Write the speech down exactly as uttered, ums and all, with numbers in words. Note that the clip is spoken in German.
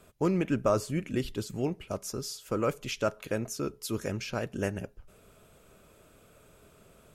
Unmittelbar südlich des Wohnplatzes verläuft die Stadtgrenze zu Remscheid-Lennep.